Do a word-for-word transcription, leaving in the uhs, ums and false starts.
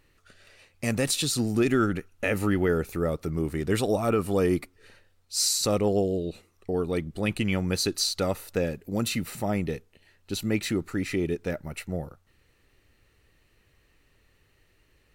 And that's just littered everywhere throughout the movie. There's a lot of, like, subtle or, like, blink and you'll miss it stuff that once you find it, just makes you appreciate it that much more.